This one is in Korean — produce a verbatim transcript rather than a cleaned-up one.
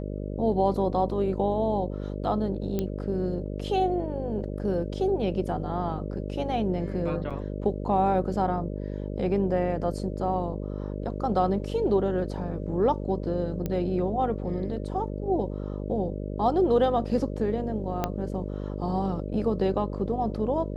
어, 맞아. 나도 이거, 나는 이 그 퀸, 그 퀸 얘기잖아. 그 퀸에 있는 음, 그 맞아. 보컬 그 사람 얘긴데, 나 진짜 약간 나는 퀸 노래를 잘 몰랐거든. 근데 이 영화를 보는데 음, 자꾸, 어, 아는 노래만 계속 들리는 거야. 그래서, 아, 이거 내가 그동안 들어왔던